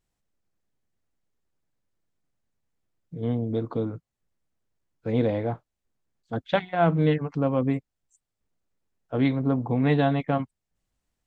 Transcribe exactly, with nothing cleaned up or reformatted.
हम्म, बिल्कुल सही रहेगा। अच्छा किया आपने, मतलब अभी अभी मतलब घूमने जाने का